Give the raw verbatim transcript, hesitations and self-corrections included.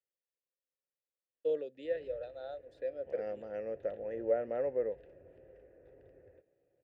todos los días y ahora nada, no sé, me Ah, perdí. mano, estamos igual, mano, pero